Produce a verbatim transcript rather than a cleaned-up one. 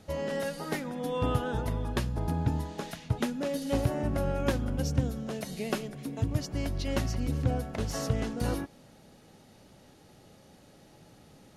Everyone, you may never understand the game. Like Misty James, he felt the same.